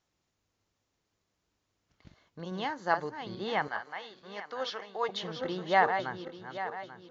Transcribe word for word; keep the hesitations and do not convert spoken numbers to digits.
меня зовут Лена, мне тоже очень приятно.